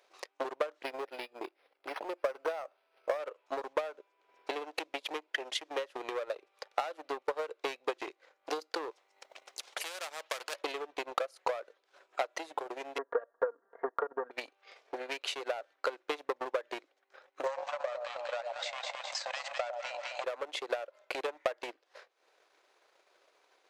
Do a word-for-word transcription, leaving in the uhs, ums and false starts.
Murbad premiere league में। इसमें पड़गा और मुरबाड इलेवन के बीच में फ्रेंडशिप मैच होने वाला है आज दोपहर एक बजे। दोस्तों यह रहा पड़गा इलेवन टीम का स्क्वाड। आतिश घोड़विंदे कैप्टन, शेखर दलवी, विवेक शेलार, कल्पेश बबलू पाटील, महेंद्र मालविका, सुरेश पारधी, रमन शेलार, किरण पाटील,